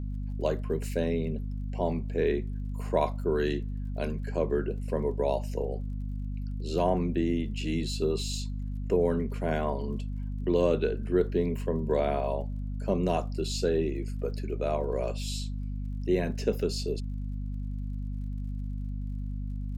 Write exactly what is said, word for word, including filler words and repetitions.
like profane Pompeii crockery uncovered from a brothel. Zombie Jesus, thorn-crowned, blood dripping from brow, come not to save, but to devour us. The antithesis